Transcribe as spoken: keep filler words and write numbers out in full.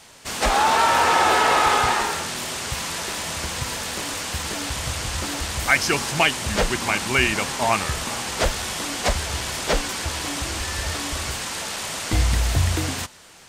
I shall smite you with my blade of honor.